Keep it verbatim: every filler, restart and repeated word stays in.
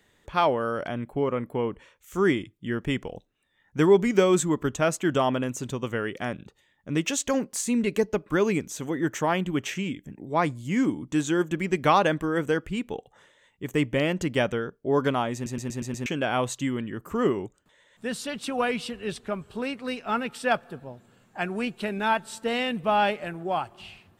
power and quote-unquote free your people. There will be those who will protest your dominance until the very end, and they just don't seem to get the brilliance of what you're trying to achieve and why you deserve to be the God Emperor of their people. If they band together, organize, and to oust you and your crew. This situation is completely unacceptable, and we cannot stand by and watch.